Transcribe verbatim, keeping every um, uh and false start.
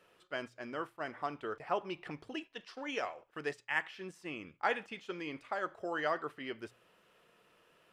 Spence and their friend Hunter to help me complete the trio for this action scene. I had to teach them the entire choreography of this